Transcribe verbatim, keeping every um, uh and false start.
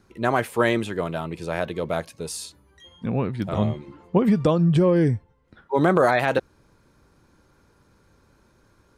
now my frames are going down because I had to go back to this. And what have you done? Um, what have you done, Joey? Well, remember, I had to